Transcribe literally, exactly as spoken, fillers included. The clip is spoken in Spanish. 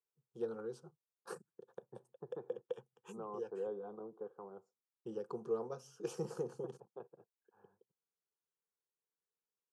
¿Y ya no regresa? No, Ya. sería ya nunca jamás. ¿Y ya compró ambas?